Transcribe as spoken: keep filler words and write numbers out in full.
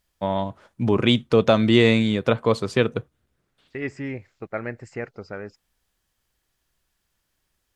como burrito también y otras cosas, ¿cierto? Sí, sí, totalmente cierto, ¿sabes?